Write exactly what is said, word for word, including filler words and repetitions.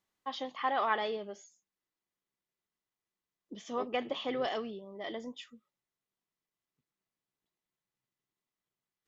عشان اتحرقوا عليا بس. بس هو بجد حلو قوي يعني، لا لازم تشوف.